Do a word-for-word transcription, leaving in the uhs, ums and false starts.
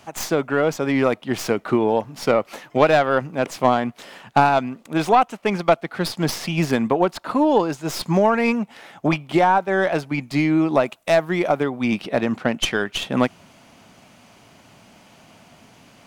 that's so gross. Other you're like, you're so cool. So whatever, that's fine. Um, there's lots of things about the Christmas season, but what's cool is this morning we gather as we do like every other week at Imprint Church. And like